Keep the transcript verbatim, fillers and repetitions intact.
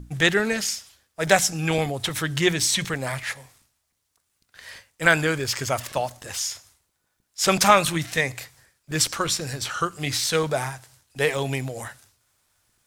bitterness, like that's normal. To forgive is supernatural. And I know this because I've thought this. Sometimes we think this person has hurt me so bad, they owe me more.